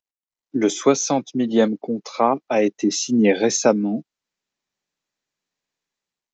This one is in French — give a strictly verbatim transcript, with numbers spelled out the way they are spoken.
Le soixante millième contrat a été signé récemment.